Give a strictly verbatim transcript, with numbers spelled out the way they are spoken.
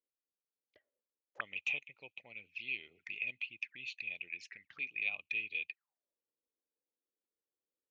From a technical point of view, the M P three standard is completely outdated.